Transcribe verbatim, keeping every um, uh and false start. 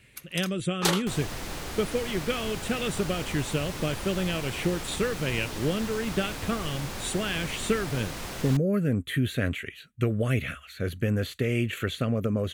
Amazon Music. Before you go, tell us about yourself by filling out a short survey at Wondery.com slash survey. For more than two centuries, the White House has been the stage for some of the most